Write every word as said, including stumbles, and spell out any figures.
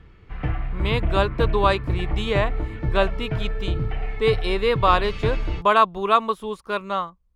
में गलत दोआई खरीदियै गलती कीती ते एह्दे बारे च बड़ा बुरा मसूस करनां।